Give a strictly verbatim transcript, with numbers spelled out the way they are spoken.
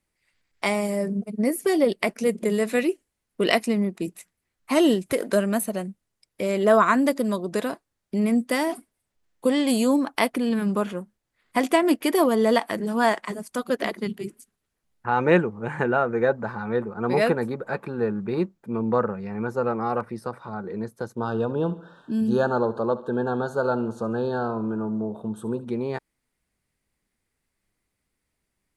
آه بالنسبة للأكل الدليفري والأكل من البيت، هل تقدر مثلا آه لو عندك المقدرة إن أنت كل يوم أكل من بره، هل تعمل كده ولا لأ اللي هو هتفتقد أكل البيت؟ هعمله. لا بجد هعمله. انا ممكن بجد؟ اجيب اكل البيت من بره، يعني مثلا اعرف في صفحه على الانستا اسمها يوم يوم. دي انا لو طلبت منها مثلا صينيه من ام خمسمية جنيه